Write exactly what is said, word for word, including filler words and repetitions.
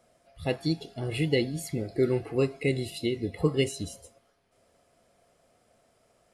Pratique un judaïsme que l'on pourrait qualifier de progressiste.